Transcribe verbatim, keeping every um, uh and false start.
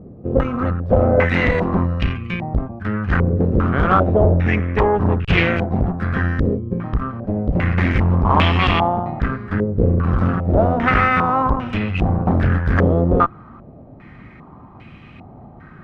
plain retarded, and I don't think there's a cure. Uh-huh. Uh-huh. Uh-huh.